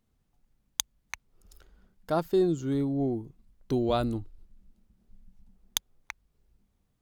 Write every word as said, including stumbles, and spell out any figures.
Kafin zui woto wanu.